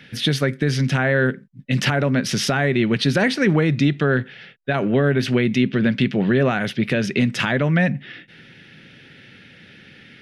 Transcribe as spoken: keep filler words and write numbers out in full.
It's just like this entire entitlement society, which is actually way deeper. That word is way deeper than people realize, because entitlement